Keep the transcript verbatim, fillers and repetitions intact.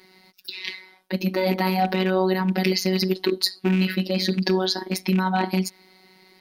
Petita de talla però gran per les seves virtuts, magnífica i sumptuosa, estimava els